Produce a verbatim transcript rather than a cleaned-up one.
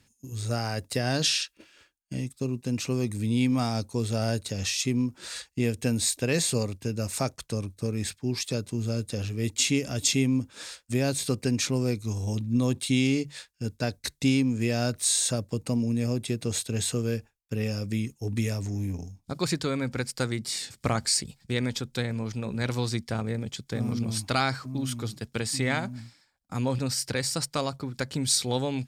záťaž, ktorú ten človek vníma ako záťaž. Čím je ten stresor, teda faktor, ktorý spúšťa tú záťaž väčší a čím viac to ten človek hodnotí, tak tým viac sa potom u neho tieto stresové prejavy objavujú. Ako si to vieme predstaviť v praxi? Vieme, čo to je možno nervozita, vieme, čo to je možno strach, úzkosť, depresia. A možno stres sa stal ako takým slovom,